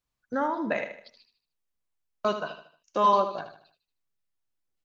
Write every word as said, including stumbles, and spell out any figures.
No, hombre, total, total.